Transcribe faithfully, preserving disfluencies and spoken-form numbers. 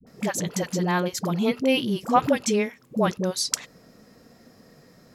las intencionales con gente y compartir cuentos.